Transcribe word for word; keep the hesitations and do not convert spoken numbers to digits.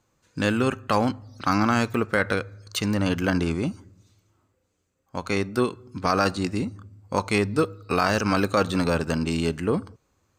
Nellore town Ranganayakulapeta చెందిన ఎడ్లండి ఇవి. ఒక ఎద్దు బాలాజీది, ఒక ఎద్దు లాయర్ మల్లికార్జున గారిదండి ఈ ఎడ్లు.